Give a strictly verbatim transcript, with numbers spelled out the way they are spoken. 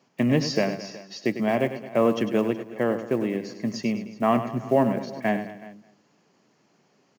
In this sense, stigmatic eligibilic paraphilias can seem nonconformist and